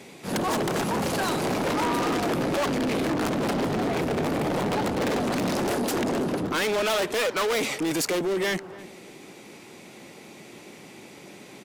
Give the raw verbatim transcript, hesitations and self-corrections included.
I ain't going out like that, no way. Need the skateboard gang?